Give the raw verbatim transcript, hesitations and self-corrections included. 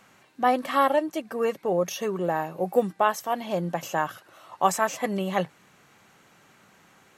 Mae'n car yn digwydd bod rhywle o gwmpas fan hyn bellach, os all hynny helpu.